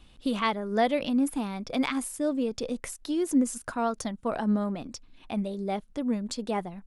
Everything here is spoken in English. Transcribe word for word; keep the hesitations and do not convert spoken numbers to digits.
He had a letter in his hand and asked Sylvia to excuse Missus Carleton for a moment, and they left the room together.